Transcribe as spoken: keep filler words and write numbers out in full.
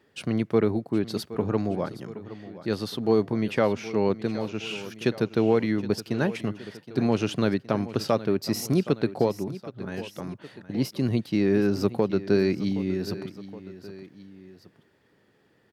Мені перегукується з програмуванням. Я за собою помічав, що ти можеш вчити теорію безкінечно, ти можеш навіть там писати оці сніпети коду, знаєш, там лістінги ті закодити і запустити.